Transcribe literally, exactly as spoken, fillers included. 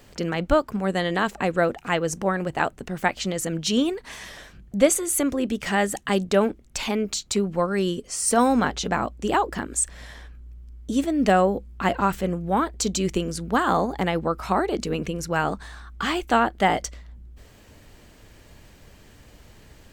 In my book, More Than Enough, I wrote, I was born without the perfectionism gene. This is simply because I don't tend to worry so much about the outcomes. Even though I often want to do things well and I work hard at doing things well, I thought that